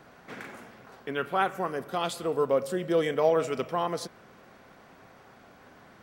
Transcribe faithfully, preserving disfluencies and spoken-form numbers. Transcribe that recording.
In their platform, they've costed over about three billion dollars worth of promises.